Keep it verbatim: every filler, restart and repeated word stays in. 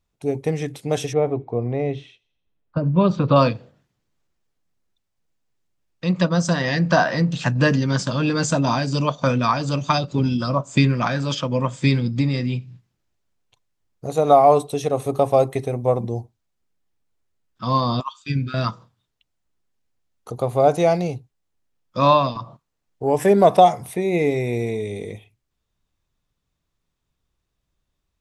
ت- تمشي تتمشى شوية في الكورنيش. طب بص طيب، انت مثلا يعني انت انت حدد لي مثلا، قول لي مثلا لو عايز اروح، لو عايز اروح اكل اروح فين، ولو عايز اشرب اروح فين، والدنيا دي. مثلا لو عاوز تشرب في كافيهات كتير برضو. اه اروح فين بقى؟ ككافيهات يعني. اه. هو في مطاعم، في